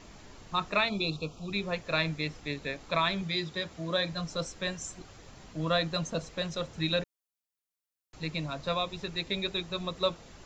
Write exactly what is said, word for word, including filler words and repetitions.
हाँ crime based है पूरी भाई, क्राइम बेस्ड बेस्ड है, क्राइम बेस्ड है पूरा, एकदम सस्पेंस, पूरा एकदम सस्पेंस और थ्रिलर। लेकिन हाँ जब आप इसे देखेंगे तो एकदम मतलब